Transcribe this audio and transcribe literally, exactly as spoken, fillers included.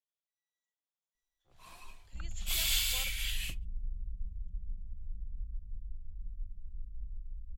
Крис Хемсворт.